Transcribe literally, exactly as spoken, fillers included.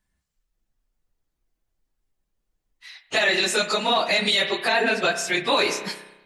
Claro, ellos son como en mi época los Backstreet Boys.